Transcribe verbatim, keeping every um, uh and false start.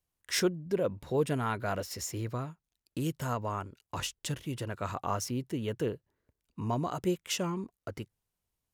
क्षुद्रभोजनागारस्य सेवा एतावान् आश्चर्यजनकः आसीत् यत् मम अपेक्षाम् अतिक्रामत्!